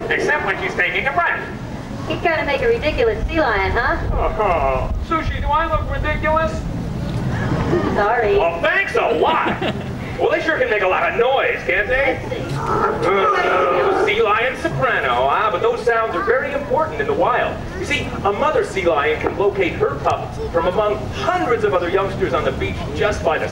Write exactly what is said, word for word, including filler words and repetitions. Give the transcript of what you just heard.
Except when she's taking a breath. He's trying to make a ridiculous sea lion, huh? Oh, Sushi, do I look ridiculous? Sorry. Well, thanks a lot. Well, they sure can make a lot of noise, can't they? Uh, sea lion soprano, ah, but those sounds are very important in the wild. You see, a mother sea lion can locate her pup from among hundreds of other youngsters on the beach just by the